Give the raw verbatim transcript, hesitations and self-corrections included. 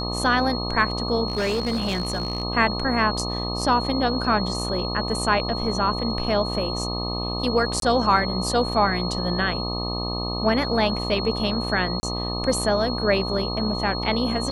silent, practical, grave, and handsome, had perhaps softened unconsciously at the sight of his often pale face. He worked so hard and so far into the night. When at length they became friends, Priscilla gravely and without any hesitation